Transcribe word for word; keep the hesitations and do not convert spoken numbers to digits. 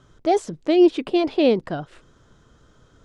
There's some things you can't handcuff.